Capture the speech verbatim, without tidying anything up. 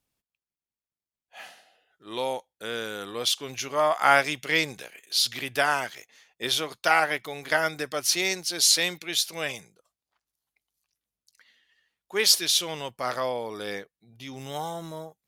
lo, eh, lo scongiurò a riprendere, sgridare, esortare con grande pazienza e sempre istruendo. Queste sono parole di un uomo